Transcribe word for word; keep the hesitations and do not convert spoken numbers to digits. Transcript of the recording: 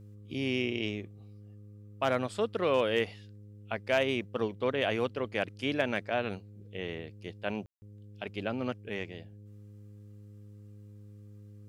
Y para nosotros es, acá hay productores, hay otros que alquilan acá, eh, que están alquilando eh,